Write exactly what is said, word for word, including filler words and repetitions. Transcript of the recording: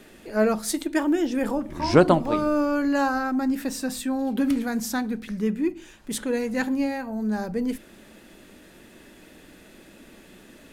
Alors, si tu permets, je vais reprendre Je t'en prie. Euh, la manifestation deux mille vingt-cinq depuis le début, puisque l'année dernière, on a bénéficié